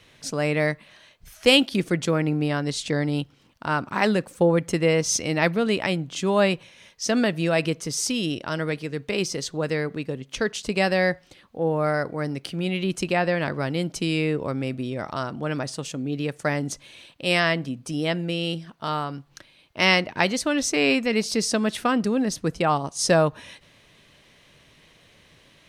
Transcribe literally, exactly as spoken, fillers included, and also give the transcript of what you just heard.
later. Thank you for joining me on this journey. Um, I look forward to this, and I really I enjoy some of you I get to see on a regular basis, whether we go to church together or we're in the community together and I run into you, or maybe you're um, one of my social media friends and you D M me. Um, and I just want to say that it's just so much fun doing this with y'all. So